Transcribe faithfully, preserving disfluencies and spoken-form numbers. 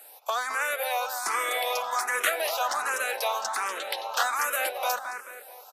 Hoy me veo solo porque yo me llamo desde el downtown. Dejo de ver